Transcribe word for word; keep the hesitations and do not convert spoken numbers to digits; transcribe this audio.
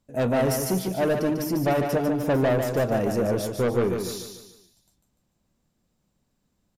erweist sich allerdings im weiteren Verlauf der Reise als porös.